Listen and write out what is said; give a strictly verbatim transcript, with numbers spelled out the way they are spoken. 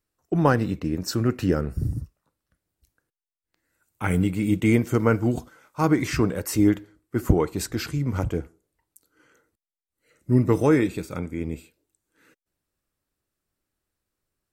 um meine Ideen zu notieren. Einige Ideen für mein Buch habe ich schon erzählt, bevor ich es geschrieben hatte. Nun bereue ich es ein wenig.